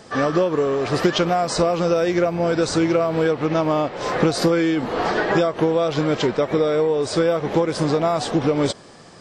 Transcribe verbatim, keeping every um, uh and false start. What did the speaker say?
Ja, dobro, što se tiče nas, važno je da igramo i da se igramo jer pred nama predstoji jako važni mečevi, tako da je ovo sve jako korisno za nas, skupljamo i